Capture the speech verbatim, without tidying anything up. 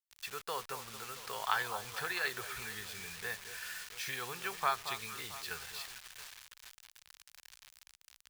그리고 또 어떤 분들은 또 아유 엉터리야 이런 분들 계시는데 주역은 좀 과학적인 게 있죠 사실.